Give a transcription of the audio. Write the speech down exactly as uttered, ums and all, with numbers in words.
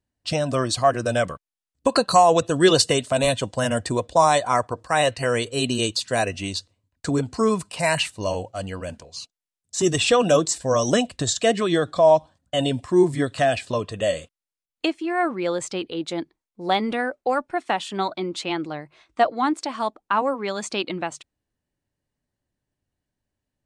Chandler is harder than ever. Book a call with the Real Estate Financial Planner to apply our proprietary eighty-eight strategies to improve cash flow on your rentals. See the show notes for a link to schedule your call and improve your cash flow today. If you're a real estate agent, lender, or professional in Chandler that wants to help our real estate investors